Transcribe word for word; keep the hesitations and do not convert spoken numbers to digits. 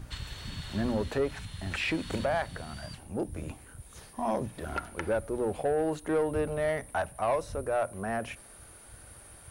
And then we'll take and shoot the back on it. We'll be all done. We've got the little holes drilled in there. I've also got matched